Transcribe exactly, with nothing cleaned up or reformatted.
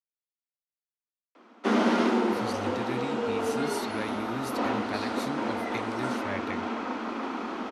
His literary pieces were used in collection of English writing.